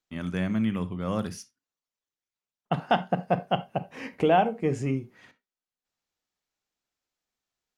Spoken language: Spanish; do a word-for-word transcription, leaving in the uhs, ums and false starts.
Ni el D M ni los jugadores. Claro que sí.